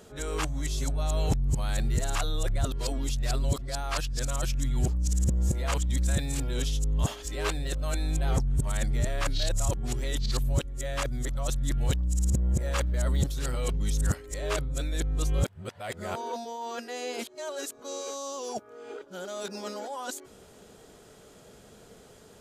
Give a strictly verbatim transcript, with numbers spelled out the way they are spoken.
But I got no more name, let's go. And I'm gonna